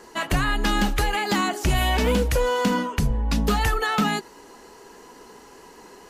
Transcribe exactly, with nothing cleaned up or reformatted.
Acá no esperes la siento.